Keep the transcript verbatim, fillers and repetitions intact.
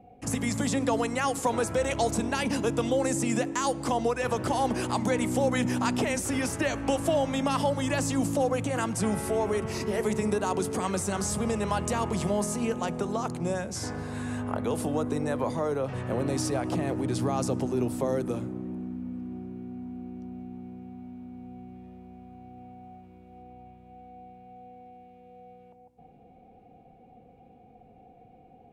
See his vision going out from us, bet it all tonight. Let the morning see the outcome, whatever come, I'm ready for it. I can't see a step before me, my homie, that's euphoric, and I'm due for it. Everything that I was promising, I'm swimming in my doubt, but you won't see it like the Loch Ness. I go for what they never heard of, and when they say I can't, we just rise up a little further.